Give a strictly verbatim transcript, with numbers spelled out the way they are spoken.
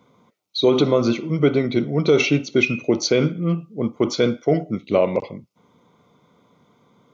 sollte man sich unbedingt den Unterschied zwischen Prozenten und Prozentpunkten klarmachen.